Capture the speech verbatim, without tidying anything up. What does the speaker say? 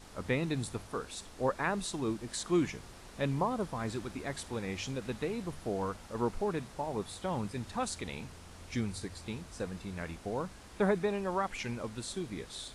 abandons the first, or absolute exclusion, and modifies it with the explanation that the day before a reported fall of stones in Tuscany, June sixteenth, seventeen ninety-four, there had been an eruption of Vesuvius.